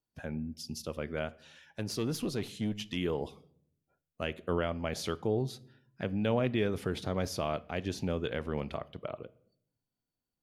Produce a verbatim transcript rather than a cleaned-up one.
pens and stuff like that. And so this was a huge deal, like around my circles. I have no idea the first time I saw it. I just know that everyone talked about it.